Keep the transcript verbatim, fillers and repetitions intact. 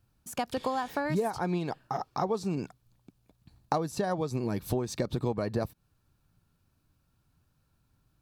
skeptical at first? Yeah, I mean, I, I wasn't, I would say I wasn't like fully skeptical, but I definitely